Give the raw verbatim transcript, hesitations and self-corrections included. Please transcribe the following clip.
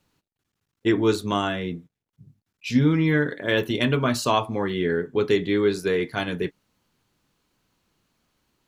It was my junior, at the end of my sophomore year. What they do is they kind of they